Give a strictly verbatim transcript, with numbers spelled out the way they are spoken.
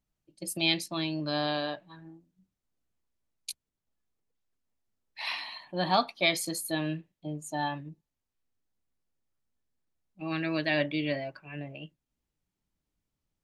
dismantling the um, the healthcare system is, um, I wonder what that would do to the economy.